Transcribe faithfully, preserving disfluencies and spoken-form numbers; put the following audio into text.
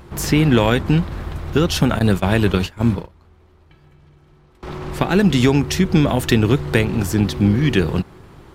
zehn Leuten irrt schon eine Weile durch Hamburg. Vor allem die jungen Typen auf den Rückbänken sind müde und